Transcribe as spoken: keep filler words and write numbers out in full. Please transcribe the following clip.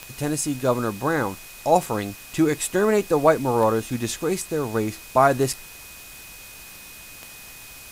to Tennessee Governor Brown, offering to exterminate the white marauders who disgraced their race by this